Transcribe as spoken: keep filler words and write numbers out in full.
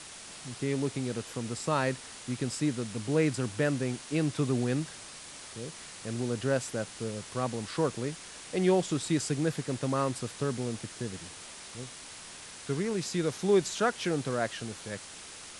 Okay, looking at it from the side, you can see that the blades are bending into the wind. Okay, and we'll address that uh, problem shortly. And you also see significant amounts of turbulent activity. Okay. To really see the fluid structure interaction effect,